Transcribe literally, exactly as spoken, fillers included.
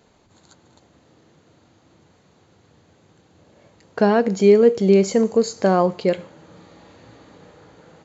как делать лесенку сталкер